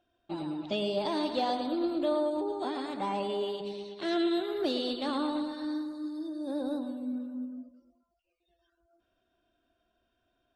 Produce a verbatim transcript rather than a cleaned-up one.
tìa dẫn đu đầy ấm mì non.